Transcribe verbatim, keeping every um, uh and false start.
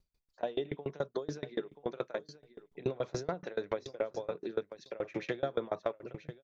Tá ele contra dois zagueiros, contra-ataque. Ele não vai fazer nada, ele vai esperar a bola, ele vai esperar o time chegar, vai matar o time chegar.